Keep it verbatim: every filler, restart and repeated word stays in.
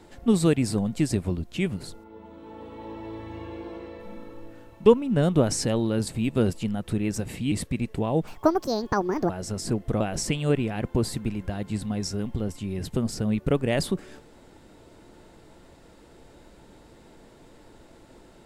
nos horizontes evolutivos. Dominando as células vivas de natureza física e espiritual, como que empalmando-as a seu próprio, a senhorear possibilidades mais amplas de expansão e progresso,